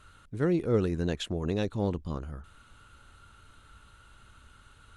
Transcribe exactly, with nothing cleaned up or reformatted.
Very early the next morning I called upon her.